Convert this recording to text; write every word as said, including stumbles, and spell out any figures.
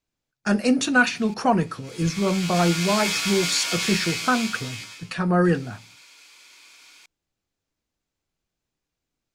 An international chronicle is run by White Wolf's official fan club, the Camarilla.